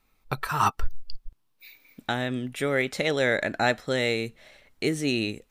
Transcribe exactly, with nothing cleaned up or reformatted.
a cop. I'm Jory Taylor, and I play Izzy,